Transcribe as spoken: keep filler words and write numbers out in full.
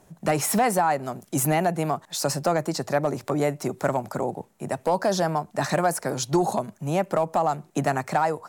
da ih sve zajedno iznenadimo. Što se toga tiče, trebali ih pobijediti u prvom krugu i da pokažemo da Hrvatska još duhom nije propala i da na kraju